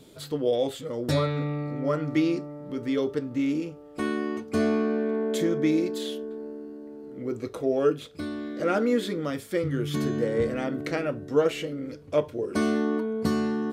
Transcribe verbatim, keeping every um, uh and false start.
That's the waltz, you know, one, one beat with the open D, two beats with the chords, and I'm using my fingers today, and I'm kind of brushing upwards.